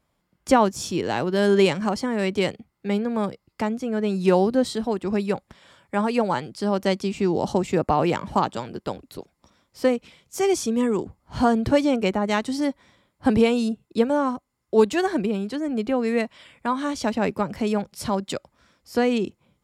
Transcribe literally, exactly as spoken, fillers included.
叫起来，我的脸好像有一点没那么干净，有点油的时候我就会用，然后用完之后再继续我后续的保养化妆的动作。所以这个洗面乳很推荐给大家，就是很便宜，也没有，我觉得很便宜，就是你六个月，然后它小小一罐可以用超久，所以